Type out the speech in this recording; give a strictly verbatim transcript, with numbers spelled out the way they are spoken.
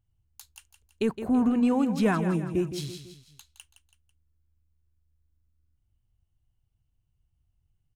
Èkuru ni oúnjẹ àwọn ìbejì.